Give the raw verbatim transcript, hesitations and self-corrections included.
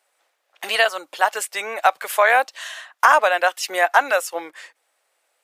wieder so ein plattes Ding abgefeuert. Aber dann dachte ich mir andersrum,